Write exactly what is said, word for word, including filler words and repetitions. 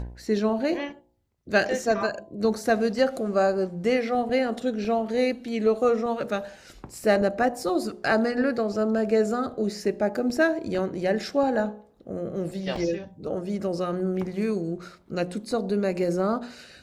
C'est genré? Mm, Enfin, c'est ça va, ça. donc ça veut dire qu'on va dégenrer un truc genré, puis le regenrer. Enfin, ça n'a pas de sens. Amène-le dans un magasin où c'est pas comme ça. Il y, en- il y a le choix là. On, on vit, Bien euh, sûr. on vit dans un milieu où on a toutes sortes de magasins.